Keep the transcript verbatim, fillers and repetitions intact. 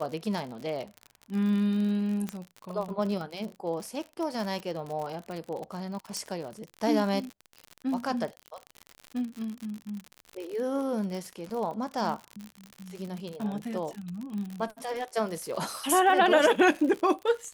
はできないので、うーん、そっ子か。供にはねこう説教じゃないけどもやっぱりこうお金の貸し借りは絶う対んダメ、うん分かったでしょっうんうんうんうんて言うんですけど、まうんたうん次の日にあ、なまるたやっちとゃうの？うんまたやっちゃうんですよ。あらそられらどらうらしらら、どうし